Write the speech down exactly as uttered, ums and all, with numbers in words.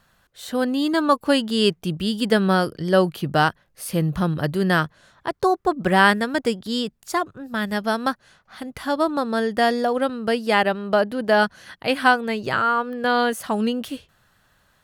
ꯁꯣꯅꯤꯅ ꯃꯈꯣꯏꯒꯤ T. V. ꯒꯤꯗꯃꯛ ꯂꯧꯈꯤꯕ ꯁꯦꯟꯐꯝ ꯑꯗꯨꯅ ꯑꯇꯣꯞꯄ ꯕ꯭ꯔꯥꯟꯗ ꯑꯃꯗꯒꯤ ꯆꯞ ꯃꯥꯟꯅꯕ ꯑꯃ ꯍꯟꯊꯕ ꯃꯃꯜꯗ ꯂꯧꯔꯝꯕ ꯌꯥꯔꯝꯕ ꯑꯗꯨꯗ ꯑꯩꯍꯥꯛꯅ ꯌꯥꯝꯅ ꯁꯥꯎꯅꯤꯡꯈꯤ ꯫